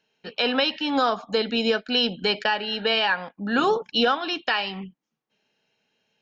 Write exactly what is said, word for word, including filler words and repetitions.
el making of del videoclip de Caribbean Blue y Only Time.